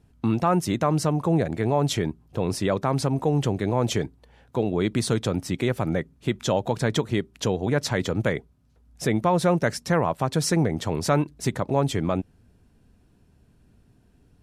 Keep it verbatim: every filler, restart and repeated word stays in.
唔單止擔心工人嘅安全，同時又擔心公眾嘅安全。工會必須盡自己一份力，協助國際足協做好一切準備。承包商 Dexterra 發出聲明重申涉及安全問題。